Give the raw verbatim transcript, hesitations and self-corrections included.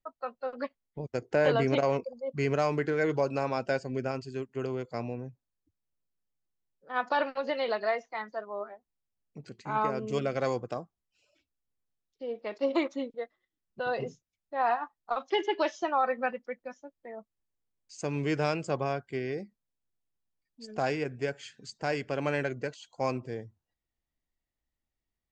तो तब तो हो सकता है चलो ठीक भीमराव है फिर भी। भीमराव अम्बेडकर का भी बहुत नाम आता है संविधान से जु- जुड़े हुए कामों में। हाँ, पर मुझे नहीं लग रहा इसका आंसर वो है। तो ठीक है, अब जो लग अम्म रहा है वो बताओ। ठीक है ठीक ठीक है। तो इसका, अब फिर से क्वेश्चन और एक बार रिपीट कर सकते हो? संविधान सभा के हम्म। स्थायी अध्यक्ष स्थायी परमानेंट अध्यक्ष कौन थे?